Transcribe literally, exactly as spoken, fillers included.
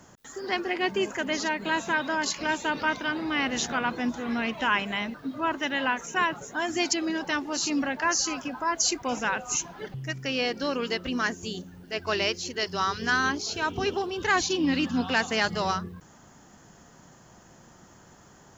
Suntem plătiți că deja clasa a doua și clasa a patra nu mai are școala pentru noi taine. Foarte relaxați, în zece minute am fost și îmbrăcați și echipați și pozați. Cred că e dorul de prima zi de colegi și de doamna și apoi vom intra și în ritmul clasei a doua.